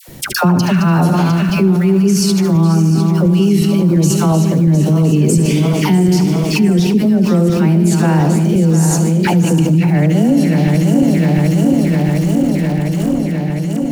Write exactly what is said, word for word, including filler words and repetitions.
got to have a really strong belief in yourself and your abilities. And, you know, keeping a growth mindset is, I think, imperative.